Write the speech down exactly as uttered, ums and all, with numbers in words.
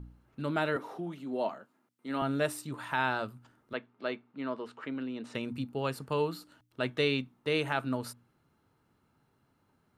no matter who you are, you know, unless you have like like you know those criminally insane people, I suppose, like they they have no.